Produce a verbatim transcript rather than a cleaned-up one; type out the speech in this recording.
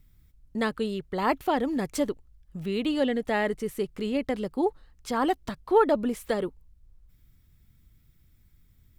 నాకు ఈ ప్లాట్ఫారం నచ్చదు. వీడియోలను తయారుచేసే క్రియేటర్లకు చాలా తక్కువ డబ్బులిస్తారు.